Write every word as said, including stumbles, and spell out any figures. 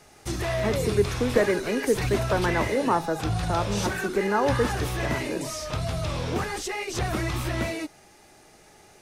Als die Betrüger den Enkeltrick bei meiner Oma versucht haben, hat sie genau richtig gehandelt.